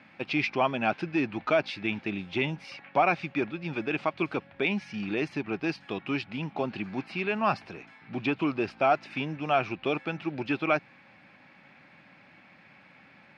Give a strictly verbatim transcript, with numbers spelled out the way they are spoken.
acești oameni atât de educați și de inteligenți par a fi pierdut din vedere faptul că pensiile se plătesc totuși din contribuțiile noastre, bugetul de stat fiind un ajutor pentru bugetul